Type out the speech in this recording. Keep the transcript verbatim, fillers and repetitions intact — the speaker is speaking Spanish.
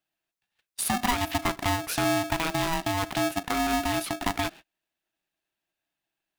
Su prolífica producción imperial dio principalmente de su propia